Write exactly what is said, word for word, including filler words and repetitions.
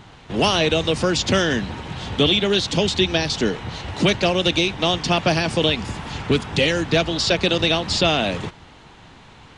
Wide on the first turn. The leader is Toasting Master. Quick out of the gate and on top of half a length, with Daredevil second on the outside.